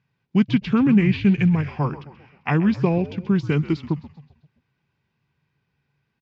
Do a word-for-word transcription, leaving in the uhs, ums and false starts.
With determination in my heart, I resolve to present this proposal.